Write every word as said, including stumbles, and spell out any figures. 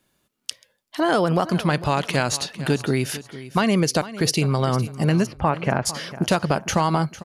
Hello, and welcome to my podcast, Good Grief. My name is Doctor Christine Malone, and in this podcast, we talk about trauma,